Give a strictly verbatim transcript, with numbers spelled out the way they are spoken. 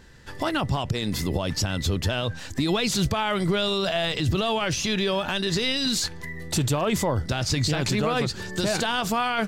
Why not pop into the White Sands Hotel? The Oasis Bar and Grill uh, is below our studio, and it is to die for. That's exactly yeah, right. The yeah. staff are